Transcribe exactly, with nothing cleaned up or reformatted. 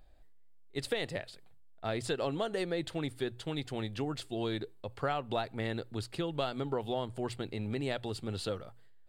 It's fantastic. Uh, he said, on Monday, May twenty-fifth, twenty twenty, George Floyd, a proud black man, was killed by a member of law enforcement in Minneapolis, Minnesota.